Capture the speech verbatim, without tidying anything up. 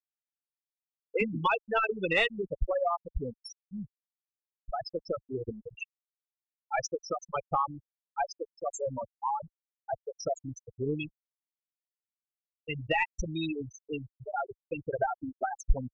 It might not even end with a playoff appearance. I still trust the organization. I still trust Mike Tomlin. I still trust Omar Khan. I still trust Mister Rooney. And that, to me, is, is what I was thinking about these last twenty